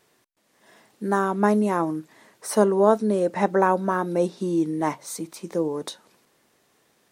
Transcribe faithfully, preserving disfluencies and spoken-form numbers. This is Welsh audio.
Na, mae'n iawn, sylwodd neb heblaw mam ei hun nes i ti ddod.